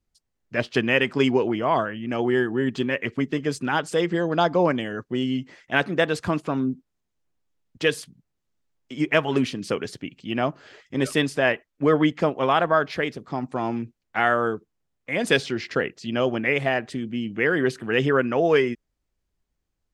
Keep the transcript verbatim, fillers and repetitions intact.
that's genetically what we are. You know, we're, we're genetic. If we think it's not safe here, we're not going there. If we, and I think that just comes from just evolution, so to speak, you know, in the yep. sense that where we come, a lot of our traits have come from our ancestors' traits, you know, when they had to be very risk averse, they hear a noise